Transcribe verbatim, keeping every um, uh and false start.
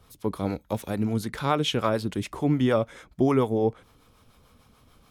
Das Programm auf eine musikalische Reise durch Cumbia, Bolero,